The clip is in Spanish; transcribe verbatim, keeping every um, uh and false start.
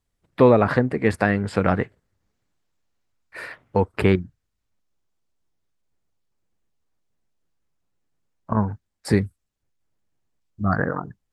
Toda la gente que está en Sorare. Ok. Oh, sí. Vale, vale.